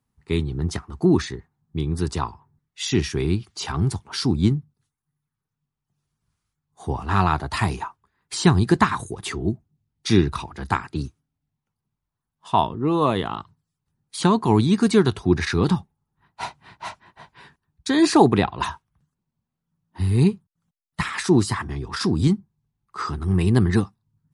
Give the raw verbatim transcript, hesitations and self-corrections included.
给你们讲的故事名字叫《是谁抢走了树荫》。火辣辣的太阳像一个大火球，炙烤着大地。好热呀！小狗一个劲儿地吐着舌头，真受不了了。哎，大树下面有树荫，可能没那么热。